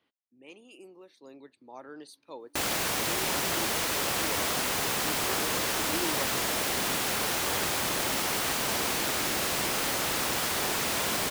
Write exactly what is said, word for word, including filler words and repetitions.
Many English-language modernist poets